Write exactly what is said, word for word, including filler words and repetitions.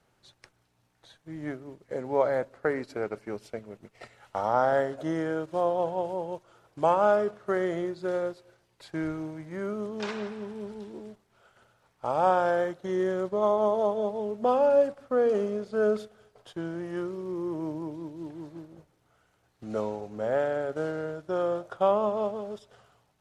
to you. And we'll add praise to that if you'll sing with me. I give all my praises to you. I give all my praises to you. No matter the cost